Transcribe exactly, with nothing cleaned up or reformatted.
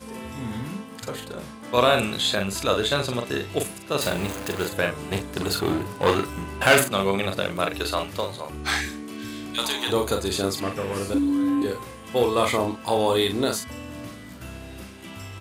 Mm, första. Bara en känsla. Det känns som att det är ofta så här nittio plus fem, nittio plus sju. Och hälften av gångerna är det Marcus Antonsson. Jag tycker dock att det känns som att det har varit väldigt bollar som har varit inne.